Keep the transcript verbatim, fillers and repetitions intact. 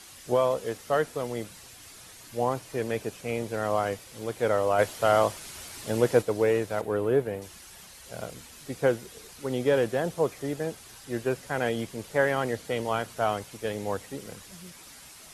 Well, it starts when we want to make a change in our life and look at our lifestyle and look at the way that we're living. Um, because when you get a dental treatment, you're just kind of, you can carry on your same lifestyle and keep getting more treatment. Mm-hmm.